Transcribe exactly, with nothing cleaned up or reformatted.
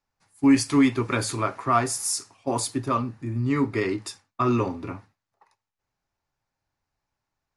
Fu istruito presso la Christ's Hospital di Newgate a Londra.